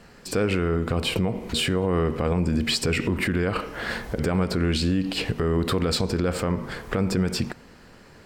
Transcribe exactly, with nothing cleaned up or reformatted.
Stage euh, gratuitement sur euh, par exemple des dépistages oculaires, dermatologiques, euh, autour de la santé de la femme, plein de thématiques.